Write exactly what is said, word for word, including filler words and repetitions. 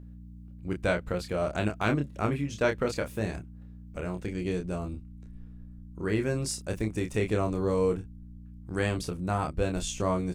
with Dak Prescott. I know, I'm a, I'm a huge Dak Prescott fan, but I don't think they get it done. Ravens, I think they take it on the road. Rams have not been as strong